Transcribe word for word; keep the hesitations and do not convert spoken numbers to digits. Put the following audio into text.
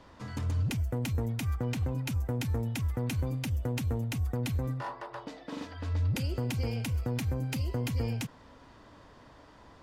D J D J